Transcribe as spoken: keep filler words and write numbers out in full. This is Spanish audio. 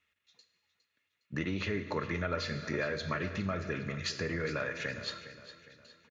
Dirige y coordina las entidades marítimas del Ministerio de la Defensa.